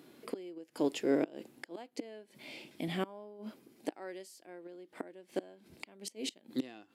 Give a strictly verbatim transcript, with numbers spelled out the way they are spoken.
with Cultura Collective, and how the artists are really part of the conversation. Yeah.